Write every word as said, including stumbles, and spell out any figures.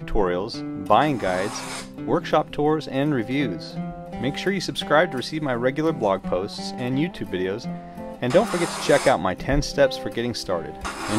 tutorials, buying guides, workshop tours, and reviews. Make sure you subscribe to receive my regular blog posts and YouTube videos, and don't forget to check out my ten steps for getting started.